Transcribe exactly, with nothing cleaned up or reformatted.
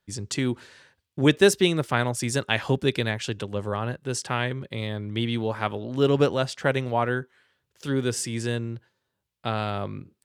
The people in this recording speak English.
season two. With this being the final season, I hope they can actually deliver on it this time, and maybe we'll have a little bit less treading water through the season. Um,